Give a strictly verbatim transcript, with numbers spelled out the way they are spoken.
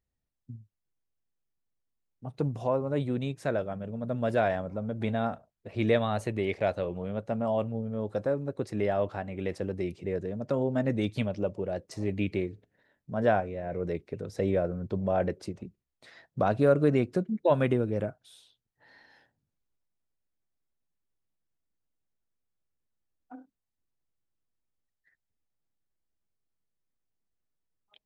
मतलब बहुत मतलब यूनिक सा लगा मेरे को, मतलब मजा आया, मतलब मैं बिना हिले वहां से देख रहा था वो मूवी। मतलब मैं और मूवी में वो कहता है मतलब कुछ ले आओ खाने के लिए, चलो देख ही रहे होते, मतलब वो मैंने देखी, मतलब पूरा अच्छे से डिटेल। मजा आ गया यार वो देख के, तो सही बात है, तुम बात अच्छी थी। बाकी और कोई देखते हो तुम कॉमेडी वगैरह?